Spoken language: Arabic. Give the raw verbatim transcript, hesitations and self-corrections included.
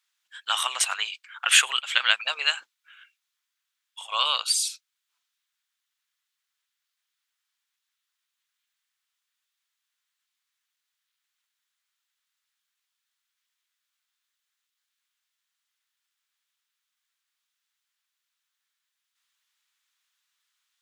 لا أخلّص عليك، عارف شغل الأفلام الأجنبي ده؟ خلاص.